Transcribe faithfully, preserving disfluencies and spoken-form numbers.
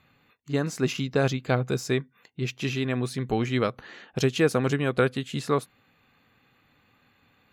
jen slyšíte a říkáte si, ještě, že ji nemusím používat. Řeč je samozřejmě o tratě číslo